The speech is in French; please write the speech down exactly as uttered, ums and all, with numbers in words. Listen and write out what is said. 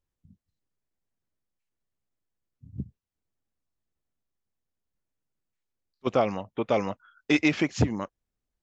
Totalement, totalement. Et effectivement.